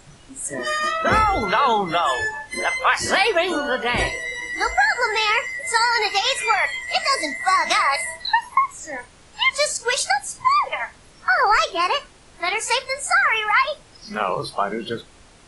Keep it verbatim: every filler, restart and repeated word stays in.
No, no, no. For saving the day. No problem, Mayor. It's all in a day's work. It doesn't bug us. Professor, you just squished that spider. Oh, I get it. Better safe than sorry, right? No, spiders just